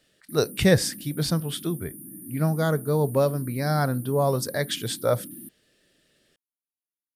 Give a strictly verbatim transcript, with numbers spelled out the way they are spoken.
Look, KISS, keep it simple, stupid. You don't got to go above and beyond and do all this extra stuff